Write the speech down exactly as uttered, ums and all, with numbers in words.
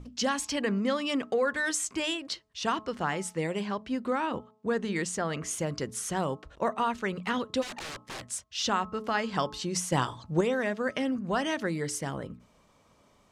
Just hit a million orders stage? Shopify's there to help you grow. Whether you're selling scented soap or offering outdoor outfits, Shopify helps you sell. Wherever and whatever you're selling.